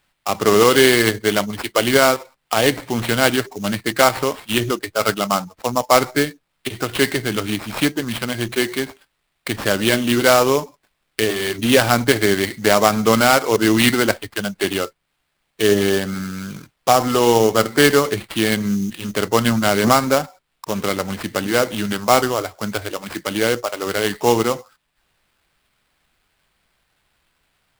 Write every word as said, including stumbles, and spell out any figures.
a proveedores de la municipalidad, a exfuncionarios, como en este caso, y es lo que está reclamando. Forma parte estos cheques de los diecisiete millones de cheques que se habían librado eh, días antes de, de, de abandonar o de huir de la gestión anterior. Eh, Pablo Bertero es quien interpone una demanda contra la municipalidad y un embargo a las cuentas de la municipalidad para lograr el cobro